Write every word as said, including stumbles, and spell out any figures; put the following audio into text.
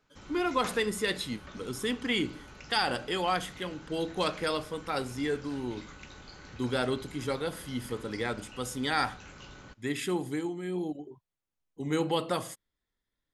Primeiro, eu gosto da iniciativa. Eu sempre. Cara, eu acho que é um pouco aquela fantasia do, do garoto que joga FIFA, tá ligado? Tipo assim, ah, deixa eu ver o meu, o meu Botafogo.